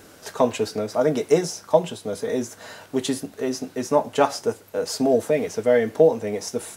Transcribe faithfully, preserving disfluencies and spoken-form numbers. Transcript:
to consciousness. I think it is consciousness. It is, which is is it's not just a, a small thing. It's a very important thing. It's the